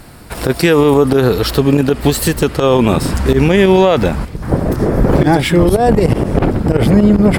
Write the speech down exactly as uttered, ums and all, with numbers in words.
Такие выводы, чтобы не допустить этого у нас. И мы, и влада. Наши влады должны немножко